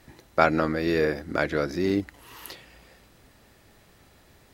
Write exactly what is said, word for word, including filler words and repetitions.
برنامه مجازی